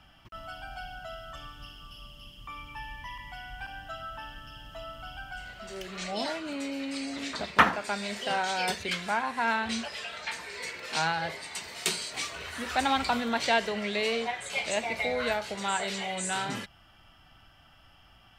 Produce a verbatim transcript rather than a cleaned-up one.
Good morning! Papunta kami sa simbahan at hindi pa naman kami masyadong late kaya si kuya kumain muna.